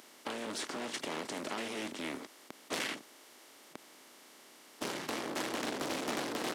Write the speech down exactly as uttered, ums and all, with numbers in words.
I am Scratchcat and I hate you.